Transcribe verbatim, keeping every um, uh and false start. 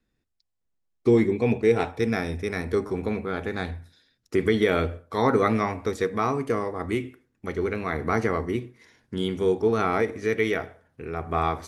Tôi cũng có một kế hoạch thế này thế này, tôi cũng có một kế hoạch thế này. Thì bây giờ có đồ ăn ngon tôi sẽ báo cho bà biết, bà chủ ra ngoài báo cho bà biết. Nhiệm vụ của bà ấy Jerry ạ, là bà